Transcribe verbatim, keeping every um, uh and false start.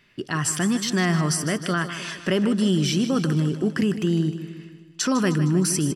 a slnečného svetla prebudí život v nej ukrytý, človek musí